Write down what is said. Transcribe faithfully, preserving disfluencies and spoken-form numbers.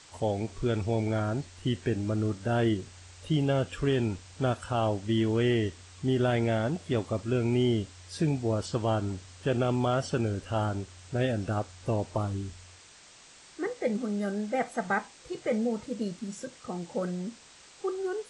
ของเพื่อนร่วมงานที่เป็นมนุษย์ได้ที่หน้าเทรนด์หน้าข่าว วี โอ เอ มีรายงานเกี่ยวกับเรื่องนี้ซึ่งบัวสวรรค์จะนำมาเสนอทานในอันดับต่อไปมันเป็นหุ่นยนต์แบบสบัดที่เป็นหมู่ที่ดีที่สุดของคนหุ่นยนต์